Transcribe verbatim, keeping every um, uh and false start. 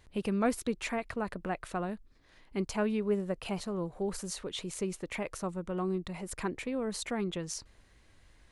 He can mostly track like a blackfellow, and tell you whether the cattle or horses which he sees the tracks of are belonging to his country or are strangers.